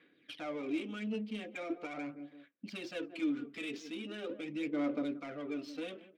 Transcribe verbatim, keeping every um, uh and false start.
estava ali, mas ainda tinha aquela tara. Não sei se é porque eu cresci, né? Eu perdi aquela tara de estar jogando sempre.